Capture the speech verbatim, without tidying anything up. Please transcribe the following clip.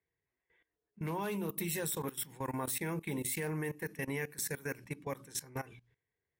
No hay noticias sobre su formación, que inicialmente tenía que ser del tipo artesanal.